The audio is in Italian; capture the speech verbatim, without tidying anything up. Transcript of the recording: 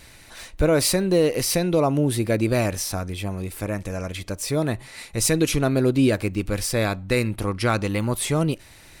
Però essendo, essendo la musica diversa, diciamo differente dalla recitazione, essendoci una melodia che di per sé ha dentro già delle emozioni,